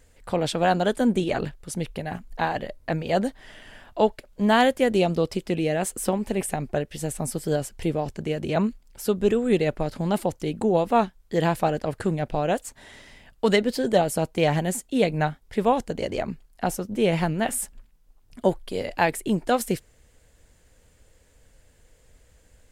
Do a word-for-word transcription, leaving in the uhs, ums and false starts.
kollar så varenda liten del på smyckena är, är med. Och när ett diadem då tituleras som till exempel prinsessan Sofias privata diadem, så beror ju det på att hon har fått det i gåva, i det här fallet av kungaparet. Och det betyder alltså att det är hennes egna privata diadem. Alltså det är hennes. Och ägs inte av stift